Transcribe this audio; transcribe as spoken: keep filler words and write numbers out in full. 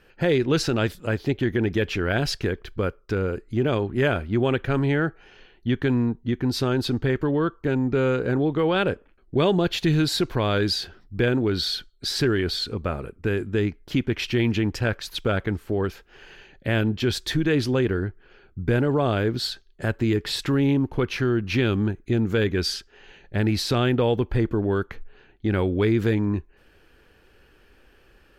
hey, listen, I I think you're going to get your ass kicked, but, uh, you know, yeah, you want to come here? You can you can sign some paperwork and uh, and we'll go at it. Well, much to his surprise, Ben was serious about it. They they keep exchanging texts back and forth. And just two days later, Ben arrives at the Extreme Couture Gym in Vegas, and he signed all the paperwork, you know, waving